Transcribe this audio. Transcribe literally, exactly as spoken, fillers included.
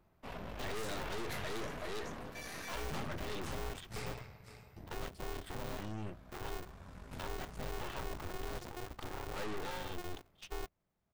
حقيقة حقيقة حقيقة حقيقة ايوه